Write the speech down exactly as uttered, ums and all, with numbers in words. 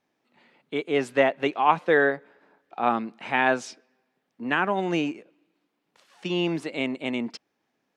is that the author um, has not only themes and, and intent,